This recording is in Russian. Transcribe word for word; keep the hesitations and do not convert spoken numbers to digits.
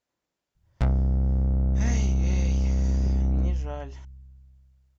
Эй, эй, не жаль.